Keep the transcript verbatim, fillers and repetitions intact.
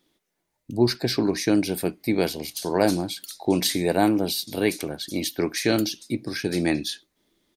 Busca solucions efectives als problemes considerant les regles, instruccions i procediments.